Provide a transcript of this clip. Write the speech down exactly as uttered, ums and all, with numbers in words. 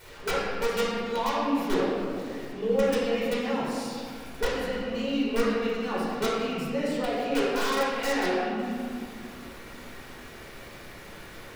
What does it long for more than anything else? What does it need more than anything else? It needs this right here. I am